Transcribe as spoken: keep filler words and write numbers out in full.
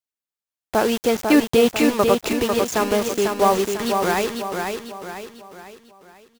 But we can still daydream about keeping it somewhere safe while we sleep, right?